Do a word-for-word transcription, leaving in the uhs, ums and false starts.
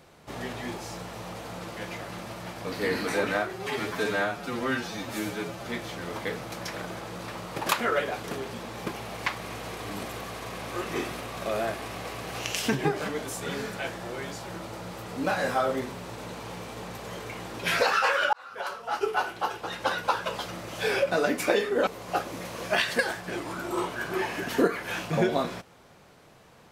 We're gonna do this. We're gonna try. Okay, but then, after, but then afterwards you do the picture, okay? Right after we do. Oh, that. You with the same type of voice? Or? Not how we. I like how you're. I want.